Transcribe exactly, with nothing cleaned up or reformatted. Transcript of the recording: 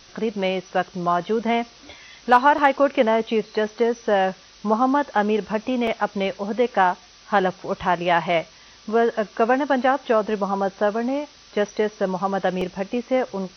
तकरीब में इस वक्त मौजूद हैं। लाहौर हाईकोर्ट के नए चीफ जस्टिस मोहम्मद अमीर भट्टी ने अपने ओहदे का हलफ उठा लिया है। गवर्नर पंजाब चौधरी मोहम्मद सरवर ने जस्टिस मोहम्मद अमीर भट्टी से उन